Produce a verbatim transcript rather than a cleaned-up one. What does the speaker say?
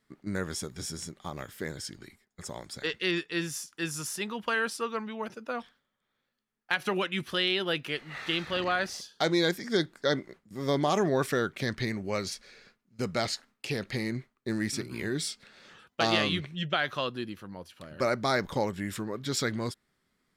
nervous that this isn't on our fantasy league. That's all I'm saying. Is is, is the single player still going to be worth it though? After what you play, like gameplay wise? I mean, I think the um, the Modern Warfare campaign was the best campaign in recent mm-hmm. years. But um, yeah, you, you buy Call of Duty for multiplayer. But I buy Call of Duty for just like most.